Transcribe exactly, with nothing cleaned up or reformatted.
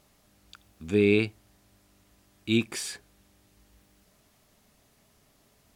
V X